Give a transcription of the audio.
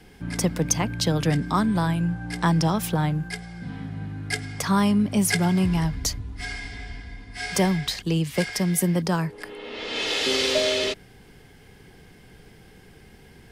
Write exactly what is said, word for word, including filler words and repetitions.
to protect children online and offline. Time is running out. Don't leave victims in the dark.